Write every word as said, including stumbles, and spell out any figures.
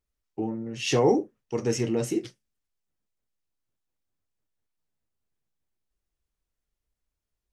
un show, por decirlo así.